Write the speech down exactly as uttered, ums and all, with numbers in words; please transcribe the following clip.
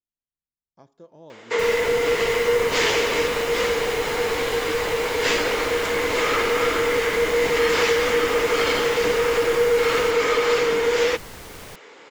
After all, we